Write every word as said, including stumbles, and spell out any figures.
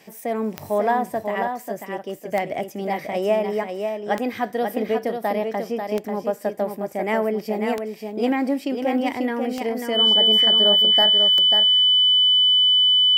السيروم بخلاصة عرق الصوص اللي كيتباع بأثمنة خيالية. غادي نحضروه في البيت بطريقة جد جد مبسطة وفي متناول الجميع. اللي ما عندهمش إمكانية أنهم يشريو سيروم غادي نحضروه في الدار.